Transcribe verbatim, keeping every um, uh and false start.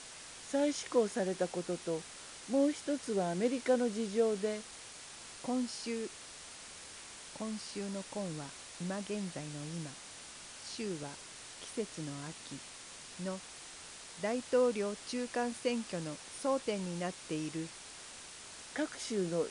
再施行されたことと、もう一つはアメリカの事情で、今週今週の今は今現在の今、週は季節の秋の大統領中間選挙の争点になっている各州の